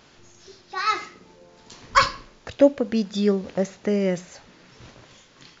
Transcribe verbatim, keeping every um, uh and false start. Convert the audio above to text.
кто победил стс?